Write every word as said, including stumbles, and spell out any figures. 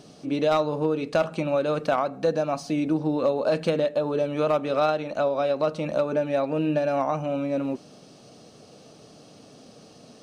بلا ظهور ترك ولو تعدد مصيده أو أكل أو لم ير بغار أو غيضة أو لم يظن نوعه من المبين.